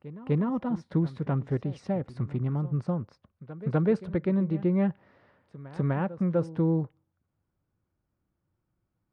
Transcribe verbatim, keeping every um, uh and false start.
Genau das tust du dann für dich selbst und für niemanden sonst. Und dann wirst du beginnen, die Dinge zu merken, dass du